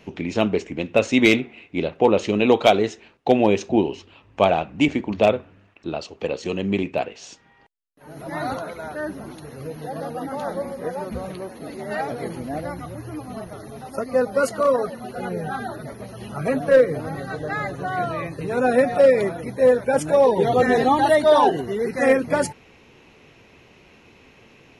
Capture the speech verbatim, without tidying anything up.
utilizan vestimenta civil y las poblaciones locales como escudos para dificultar las operaciones militares. Saque el casco, eh, agente, señor agente, quite el casco, quite el casco.